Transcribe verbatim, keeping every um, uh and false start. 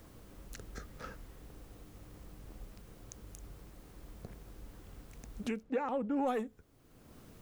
หยุดยาวด้วย